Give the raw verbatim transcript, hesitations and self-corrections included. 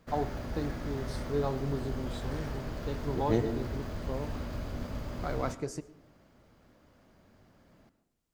algo que tem que sofrer algumas evoluções, né? Tecnológicas, uhum. dentro do pessoal. Ah, eu acho que assim